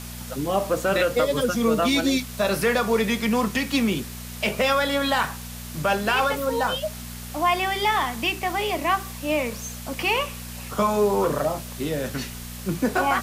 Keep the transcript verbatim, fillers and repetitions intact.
ما په سر د تاسو شروع کیږي تر زړه پورې دي کې نور ټکی می اے ولی الله بلا ولی الله ولی الله دې ته وایي رف هیرز اوکے او رف هیر